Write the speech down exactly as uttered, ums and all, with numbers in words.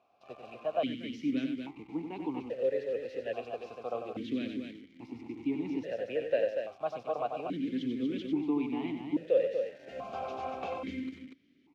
especializada y flexiva que cuenta con los mejores profesionales del sector audiovisual. Las inscripciones están abiertas. Más información en w w w punto i n a e punto es.